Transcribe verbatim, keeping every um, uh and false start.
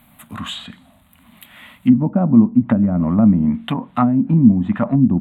russe. Il vocabolo italiano lamento ha in musica un doppio